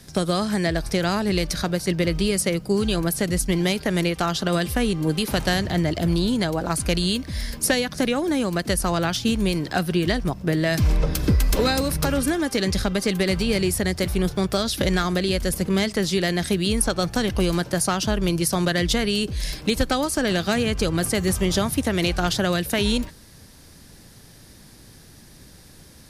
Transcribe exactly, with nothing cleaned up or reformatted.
تضاه أن الاقتراع للانتخابات البلدية سيكون يوم السادس من ماي ثمانية عشر وألفين، مضيفة أن الأمنيين والعسكريين سيقترعون يوم التاسع والعشرين من أفريل المقبل. ووفق رزنامة الانتخابات البلدية لسنة ألفين وثمانية عشر فإن عملية استكمال تسجيل الناخبين ستنطلق يوم التاسع عشر من ديسمبر الجاري لتتواصل لغاية يوم السادس من جانفي ثمانية عشر وألفين